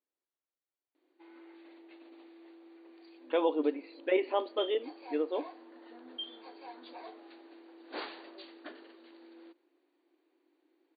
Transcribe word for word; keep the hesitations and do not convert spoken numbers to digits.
Können wir auch über die Space Hamster reden? Geht das so?